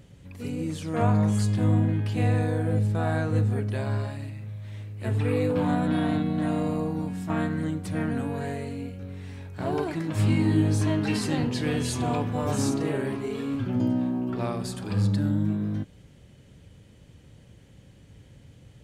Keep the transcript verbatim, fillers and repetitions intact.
These rocks don't care if I live or die. Everyone I know will finally turn away. I will confuse and disinterest all posterity. Lost wisdom.